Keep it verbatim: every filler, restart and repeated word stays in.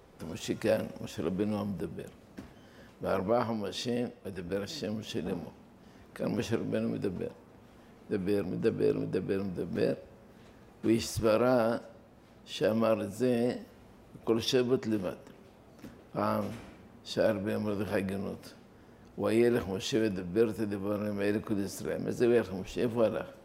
כמו שכאן, משה רבנו המדבר. בארבעה חומשים מדבר השם משה לאמור. כאן משה רבנו מדבר. מדבר, מדבר, מדבר, מדבר. ויש סברה שאמר את זה בכל שבת לבד. פעם שער במרדכי גנות. והיה לך משה ודבר את הדברים האלה כל ישראל. מה זה היה לך משה? איפה הלך?